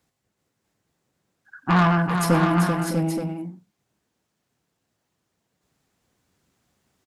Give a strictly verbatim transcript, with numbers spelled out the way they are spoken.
아 그치, 그치.